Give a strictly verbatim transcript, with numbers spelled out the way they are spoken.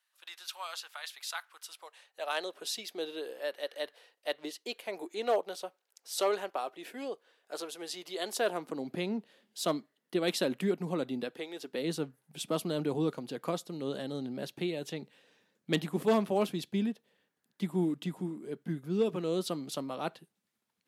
Fordi det tror jeg også, jeg faktisk fik sagt på et tidspunkt. Jeg regnede præcis med det, at, at, at, at hvis ikke han kunne indordne sig, så ville han bare blive fyret. Altså hvis man siger, de ansatte ham for nogle penge, som det var ikke særlig dyrt, nu holder de endda pengene tilbage, så spørgsmålet er, om det overhovedet kommer til at koste dem noget andet end en masse P R-ting. Men de kunne få ham forholdsvis billigt. De kunne, de kunne bygge videre på noget, som, som var ret